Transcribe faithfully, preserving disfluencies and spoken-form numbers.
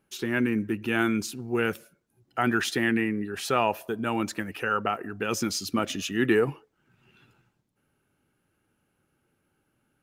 understanding begins with understanding yourself that no one's going to care about your business as much as you do.